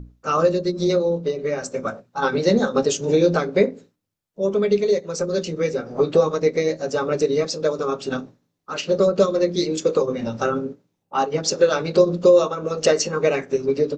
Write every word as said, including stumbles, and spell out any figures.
তাহলে যদি গিয়ে ও বের হয়ে আসতে পারে। আর আমি জানি আমাদের শরীরও থাকবে, অটোমেটিক্যালি এক মাসের মধ্যে ঠিক হয়ে যাবে। হয়তো আমাদেরকে যে আমরা যে রিহ্যাব সেন্টার কথা ভাবছিলাম, আর সেটা তো হয়তো আমাদেরকে ইউজ করতে হবে না, কারণ আর রিহ্যাব সেন্টার আমি তো তো আমার মন চাইছে না ওকে রাখতে, যদিও তো